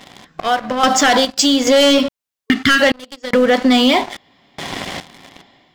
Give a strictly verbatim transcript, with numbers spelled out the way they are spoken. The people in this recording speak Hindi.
और बहुत सारी चीज़ें इकट्ठा करने की ज़रूरत नहीं है।